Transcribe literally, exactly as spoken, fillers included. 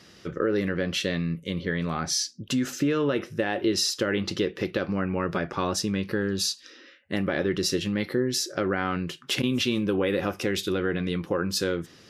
of early intervention in hearing loss. Do you feel like that is starting to get picked up more and more by policymakers and by other decision makers around changing the way that healthcare is delivered and the importance of